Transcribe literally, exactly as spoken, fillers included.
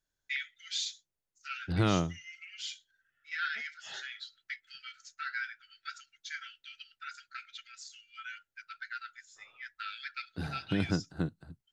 euros, sabe? Aham. Juros. E aí eu falei, gente, não tem como eu te pagar, então vamos fazer um mutirão todo, vamos trazer um cabo de vassoura, tentar pegar na vizinha e tal. Aí tava combinado isso.